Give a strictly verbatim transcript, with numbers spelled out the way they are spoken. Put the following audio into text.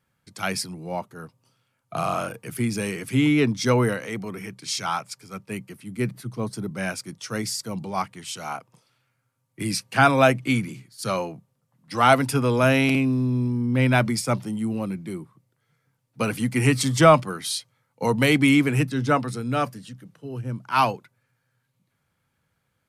to Tyson Walker. Uh, if he's a if he and Joey are able to hit the shots, because I think if you get too close to the basket, Trace is gonna block your shot. He's kind of like Edey, so driving to the lane may not be something you want to do. But if you can hit your jumpers, or maybe even hit your jumpers enough that you can pull him out,